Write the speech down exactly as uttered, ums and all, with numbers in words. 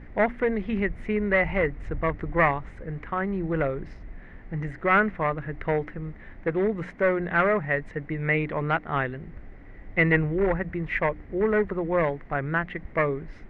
Often he had seen their heads above the grass and tiny willows, and his grandfather had told him that all the stone arrowheads had been made on that island, and in war had been shot all over the world by magic bows.